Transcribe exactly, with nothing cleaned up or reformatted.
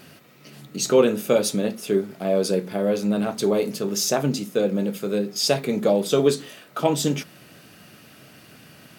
He scored in the first minute through Jose Perez and then had to wait until the seventy-third minute for the second goal. So was concentrated.